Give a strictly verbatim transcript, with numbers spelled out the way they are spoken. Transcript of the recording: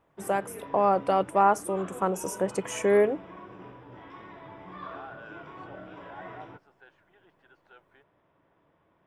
Du sagst, oh, dort warst du und du fandest es richtig schön?